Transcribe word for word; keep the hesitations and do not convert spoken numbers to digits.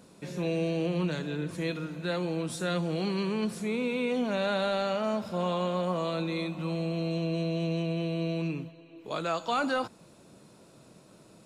يرثون الفردوس هم فيها خالدون. ولقد